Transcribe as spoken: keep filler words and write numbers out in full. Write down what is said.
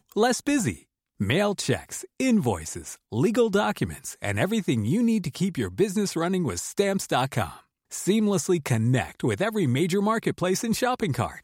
less busy. Mail checks, invoices, legal documents, and everything you need to keep your business running with Stamps dot com. Seamlessly connect with every major marketplace and shopping cart.